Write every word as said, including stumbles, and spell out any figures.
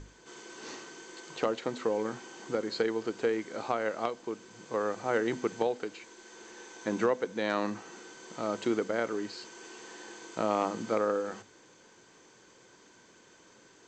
charge controller that is able to take a higher output or a higher input voltage and drop it down uh, to the batteries uh, that are